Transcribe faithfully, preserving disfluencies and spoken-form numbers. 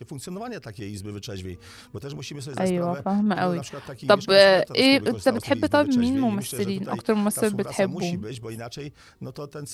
funkcjonowanie takiej izby wyczeźwiej, bo też musimy sobie أيوة فاهمة قوي. طب ايه انت بتحب طب مين ممثلين اكتر ممثل بتحبه؟